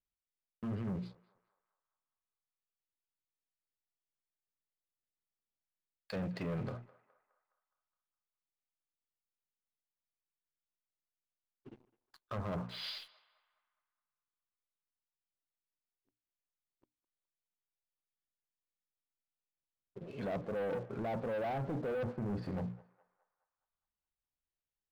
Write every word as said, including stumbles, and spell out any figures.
Ujú. Te entiendo. Ajá. Y la, pro, la probaste y todo finísimo.